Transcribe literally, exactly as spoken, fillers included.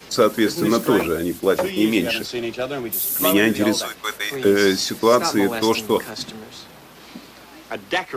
Соответственно, тоже они платят не меньше. Меня интересует в этой э, ситуации то, что